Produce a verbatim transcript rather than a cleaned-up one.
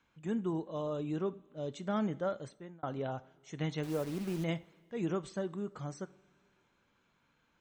Jundu Europe Chidani da Spain alia Shuden Chagi or Imbine, the Europe Sagu Kansak